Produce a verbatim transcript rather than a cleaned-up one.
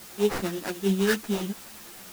Patron of the European